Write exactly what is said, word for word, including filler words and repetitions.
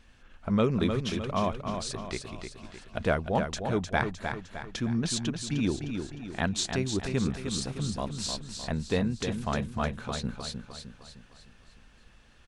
I'm only Richard Arden, said Dickie, and I want to go back to Mister Beale and stay with him for seven months, and then to find my cousins.